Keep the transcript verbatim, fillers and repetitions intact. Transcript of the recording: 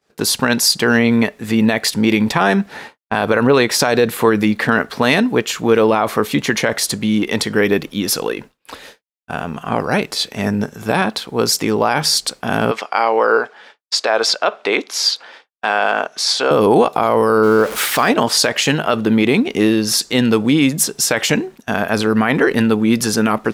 the sprints during the next meeting time. Uh, but I'm really excited for the current plan, which would allow for future checks to be integrated easily. Um, all right, and that was the last of our status updates. Uh, so our final section of the meeting is in the weeds section. Uh, as a reminder, in the weeds is an opp